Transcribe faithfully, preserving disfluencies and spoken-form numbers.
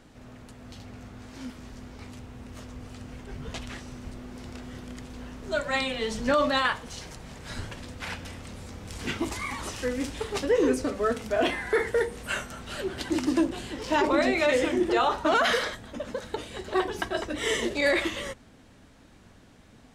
Lorraine is no match. For me, I think this would work better. Why are you guys so dumb? You're